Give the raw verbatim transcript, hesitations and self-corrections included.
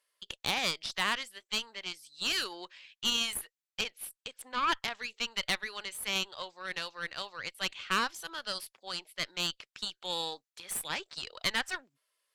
edge. That is the thing that is you. Is it's it's not everything that everyone is saying over and over and over. It's like have some of those points that make people dislike you, and that's a